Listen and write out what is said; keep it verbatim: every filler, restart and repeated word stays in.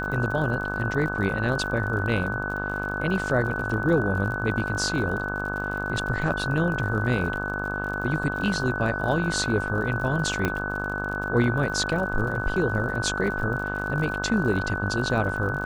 In the bonnet and drapery announced by her name, any fragment of the real woman may be concealed, is perhaps known to her maid, but you could easily buy all you see of her in Bond Street, or you might scalp her and peel her and scrape her and make two Lady Tippinses out of her